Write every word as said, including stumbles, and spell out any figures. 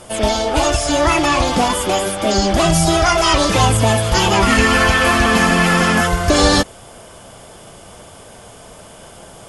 We wish you a Merry Christmas. We wish you a Merry Christmas and a Happy